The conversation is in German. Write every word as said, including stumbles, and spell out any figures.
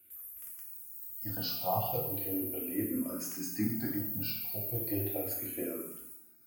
Ihre Sprache und ihr Überleben als distinkte ethnische Gruppe gilt als gefährdet.